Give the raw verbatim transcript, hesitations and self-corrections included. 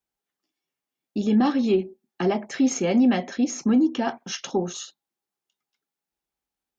Il est marié à l'actrice et animatrice Monica Strauss.